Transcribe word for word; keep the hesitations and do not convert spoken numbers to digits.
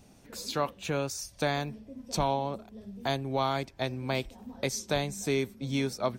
Structures stand tall and wide and make extensive use of